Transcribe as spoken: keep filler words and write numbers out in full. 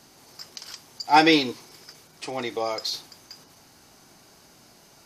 I mean, twenty bucks.